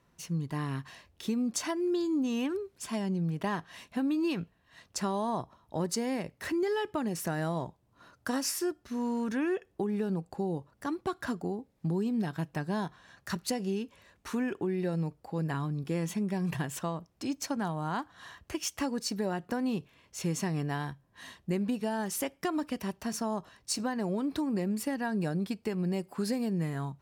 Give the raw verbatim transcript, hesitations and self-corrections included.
있습니다. 김찬미님 사연입니다. 현미님, 저 어제 큰일 날 뻔했어요. 가스불을 올려놓고 깜빡하고 모임 나갔다가 갑자기 불 올려놓고 나온 게 생각나서 뛰쳐나와 택시 타고 집에 왔더니 세상에나 냄비가 새까맣게 다 타서 집안에 온통 냄새랑 연기 때문에 고생했네요.